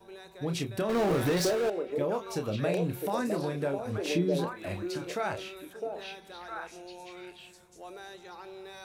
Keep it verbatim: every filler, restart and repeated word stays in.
Once you've done all of this, go up to the main Finder window and choose Empty Trash.